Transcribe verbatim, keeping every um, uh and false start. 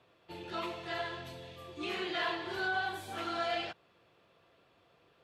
công